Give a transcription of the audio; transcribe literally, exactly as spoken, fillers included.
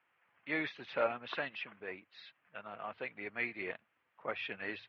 used the term Ascension Beats, and I, I think the immediate question is,